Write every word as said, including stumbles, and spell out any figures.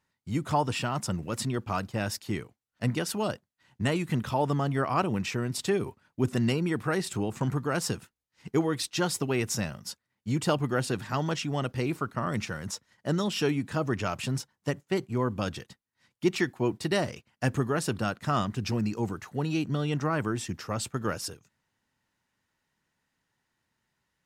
You call the shots on what's in your podcast queue. And guess what? Now you can call them on your auto insurance too with the Name Your Price tool from Progressive. It works just the way it sounds. You tell Progressive how much you want to pay for car insurance, and they'll show you coverage options that fit your budget. Get your quote today at Progressive dot com to join the over twenty-eight million drivers who trust Progressive.